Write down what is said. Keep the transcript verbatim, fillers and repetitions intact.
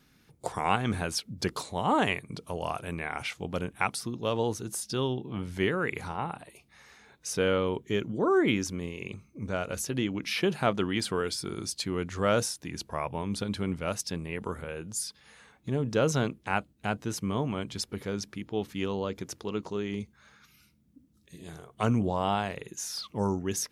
crime has declined a lot in Nashville, but in absolute levels, it's still very high. So it worries me that a city which should have the resources to address these problems and to invest in neighborhoods, you know, doesn't at, at this moment just because people feel like it's politically, you know, unwise or risky